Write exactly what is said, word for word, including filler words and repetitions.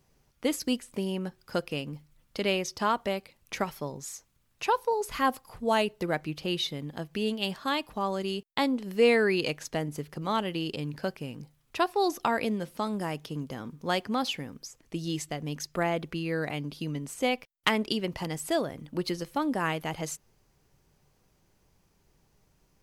This week's theme, cooking. Today's topic, truffles. Truffles have quite the reputation of being a high-quality and very expensive commodity in cooking. Truffles are in the fungi kingdom, like mushrooms, the yeast that makes bread, beer, and humans sick, and even penicillin, which is a fungi that has